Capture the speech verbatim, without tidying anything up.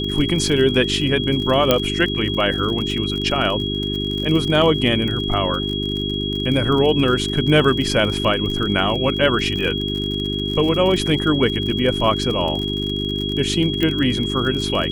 if we consider that she had been brought up strictly by her when she was a child, and was now again in her power, and that her old nurse could never be satisfied with her now, whatever she did, but would always think her wicked to be a fox at all. There seemed good reason for her dislike,